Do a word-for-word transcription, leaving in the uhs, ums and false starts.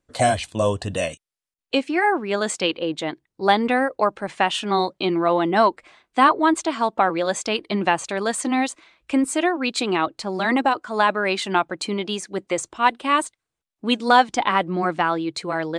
cash flow today. If you're a real estate agent, lender, or professional in Roanoke that wants to help our real estate investor listeners, consider reaching out to learn about collaboration opportunities with this podcast. We'd love to add more value to our listeners.